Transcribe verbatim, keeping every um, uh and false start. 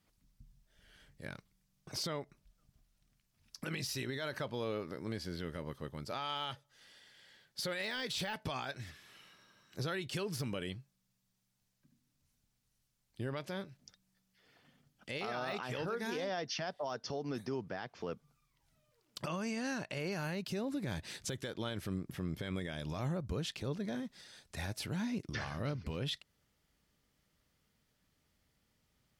Yeah. So let me see. We got a couple of, let me see, do a couple of quick ones. Uh, so an A I chatbot has already killed somebody. You hear about that? A I uh, killed I heard a guy? The A I chatbot told him to do a backflip. Oh, yeah. A I killed a guy. It's like that line from, from Family Guy. Laura Bush killed a guy? That's right. Laura Bush